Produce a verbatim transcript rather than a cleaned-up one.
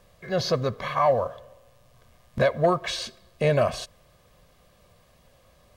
witness of the power that works in us.